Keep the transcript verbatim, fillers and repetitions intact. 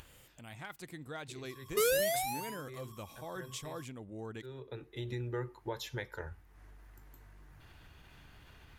And I have to congratulate this week's winner of the Hard Charging Award to an Edinburgh watchmaker.